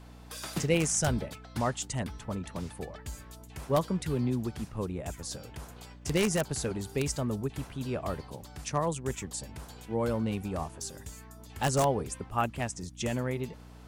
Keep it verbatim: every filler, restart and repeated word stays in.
Today is Sunday, March tenth, twenty twenty-four. Welcome to a new Wikipedia episode. Today's episode is based on the Wikipedia article, Charles Richardson, Royal Navy Officer. As always, the podcast is generated